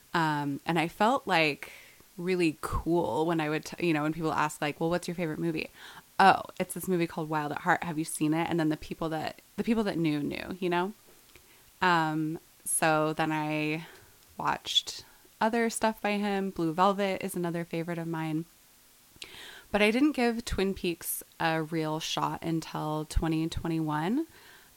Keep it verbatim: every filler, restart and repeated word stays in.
Um, and I felt like really cool when I would, t- you know, when people ask like, well, what's your favorite movie? Oh, it's this movie called Wild at Heart. Have you seen it? And then the people that, the people that knew, knew, you know? Um, so then I watched other stuff by him. Blue Velvet is another favorite of mine. But I didn't give Twin Peaks a real shot until twenty twenty-one.